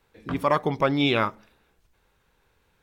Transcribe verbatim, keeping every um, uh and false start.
Gli farà compagnia